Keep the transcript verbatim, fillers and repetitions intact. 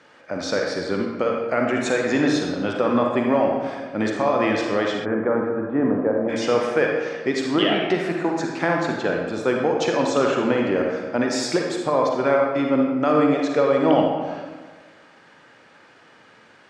and sexism, but Andrew Tate is innocent and has done nothing wrong, and is part of the inspiration for him going to the gym and getting himself fit. It's really yeah. difficult to counter James as they watch it on social media and it slips past without even knowing it's going on.